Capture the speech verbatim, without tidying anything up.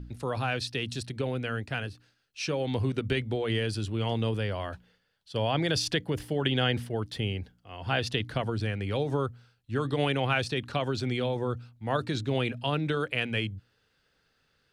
for Ohio State just to go in there and kind of show them who the big boy is, as we all know they are. So I'm going to stick with forty-nine fourteen. Uh, Ohio State covers and the over. You're going Ohio State covers and the over. Mark is going under, and they